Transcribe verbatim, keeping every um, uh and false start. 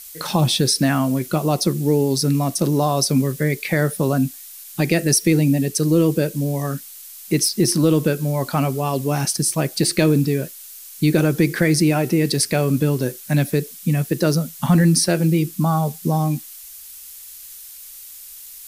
cautious now. We've got lots of rules and lots of laws, and we're very careful. And I get this feeling that it's a little bit more, it's it's a little bit more kind of Wild West. It's like, just go and do it. You got a big crazy idea, just go and build it. And if it, you know, if it doesn't, one hundred seventy mile long